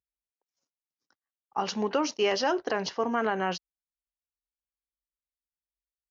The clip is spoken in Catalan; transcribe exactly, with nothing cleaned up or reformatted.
Els motors dièsel transformen l'energia